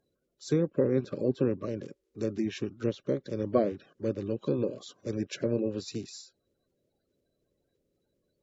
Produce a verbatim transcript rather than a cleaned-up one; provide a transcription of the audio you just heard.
Single parents are also reminded that they should respect and abide by the local laws when they travel overseas.